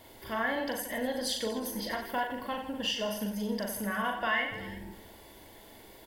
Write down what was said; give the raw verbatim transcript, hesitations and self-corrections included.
Frauen das Ende des Sturms nicht abwarten konnten, beschlossen sie, das nahe bei